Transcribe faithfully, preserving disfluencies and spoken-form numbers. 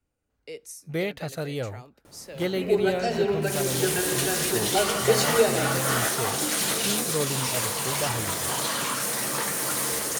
बे थासारियाव, गेलेगिरिया जोखोम जानायनि जेंनाफोरखौ बाङाइ खालामनो मोनसे थि रलिं आदबखौ बाहायो।